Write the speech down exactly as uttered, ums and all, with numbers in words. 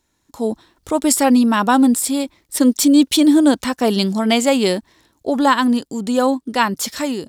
खौ प्रफेसारनि माबा मोनसे सोंथिनि फिन होनो थाखाय लिंहरनाय जायो, अब्ला आंनि उदैयाव गान्थि खायो।